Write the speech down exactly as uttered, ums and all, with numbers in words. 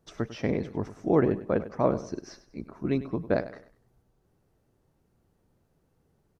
for change were thwarted by the provinces, including Quebec.